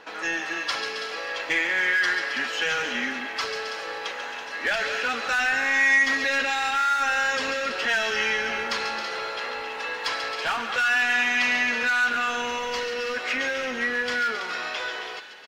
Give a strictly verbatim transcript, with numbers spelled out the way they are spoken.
Here to tell you just something that I will tell you. Something I know